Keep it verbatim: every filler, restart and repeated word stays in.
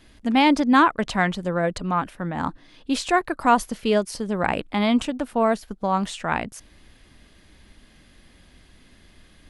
The man did not return to the road to Montfermeil. He struck across the fields to the right and entered the forest with long strides.